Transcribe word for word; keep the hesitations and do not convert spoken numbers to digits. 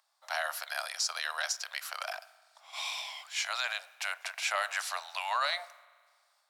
paraphernalia, so they arrested me for that. Oh, sure they didn't t- t- charge you for luring?